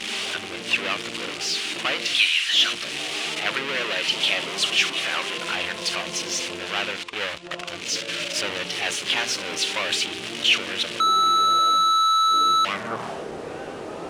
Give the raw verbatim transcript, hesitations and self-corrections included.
and went throughout the rooms, quiet to Kitty the shelter, everywhere lighting candles which were found in iron sconces in the rather queer apartments, so that as the castle is far seen from the shores of warmer